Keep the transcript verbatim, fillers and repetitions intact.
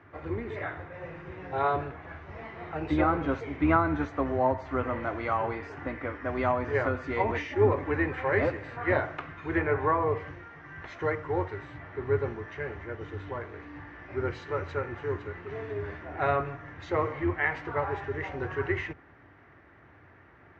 the music. Um, and beyond so, just beyond just the waltz rhythm that we always think of, that we always yeah. associate oh, with. Oh, sure, within phrases, it? yeah, within a row of straight quarters, the rhythm would change ever so slightly, with a certain feel to it. Um, so you asked about this tradition. The tradition.